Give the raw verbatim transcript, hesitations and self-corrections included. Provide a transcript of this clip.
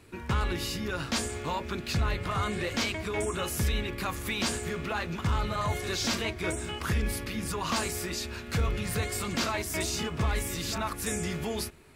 Alle hier, ob in Kneipe an der Ecke oder Szene-Café, wir bleiben alle auf der Strecke. Prinz Pi, so heiß ich, Curry sechsunddreißig, hier beiß ich nachts in die Wurst.